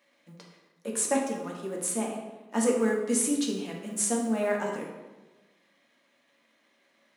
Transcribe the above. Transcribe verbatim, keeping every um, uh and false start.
expecting what he would say, as it were beseeching him in some way or other.